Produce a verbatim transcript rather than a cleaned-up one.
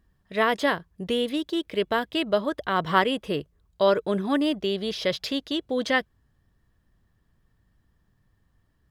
राजा, देवी की कृपा के बहुत आभारी थे, और उन्होंने देवी षष्ठी की पूजा